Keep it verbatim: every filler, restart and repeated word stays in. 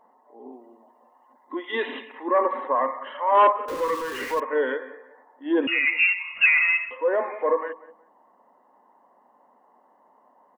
तो ये स्फुरण साक्षात परमेश्वर है, ये स्वयं परमेश्वर